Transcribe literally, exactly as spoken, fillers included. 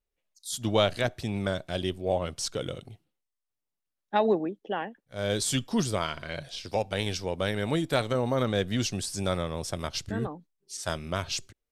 tu dois rapidement aller voir un psychologue. Ah oui, oui, clair. Euh, sur le coup, je disais, ah, je vais bien, je vais bien. Mais moi, il est arrivé un moment dans ma vie où je me suis dit, non, non, non, ça marche plus. Non, non. Ça marche plus.